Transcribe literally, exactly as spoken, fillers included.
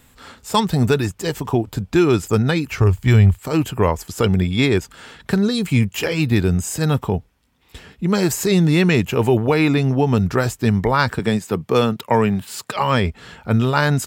Something that is difficult to do, as the nature of viewing photographs for so many years can leave you jaded and cynical. You may have seen the image of a wailing woman dressed in black against a burnt orange sky and landscape